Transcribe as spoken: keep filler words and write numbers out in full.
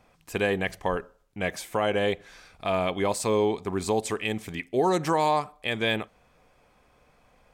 today, next part next Friday. Uh, we also, the results are in for the Aura draw, and then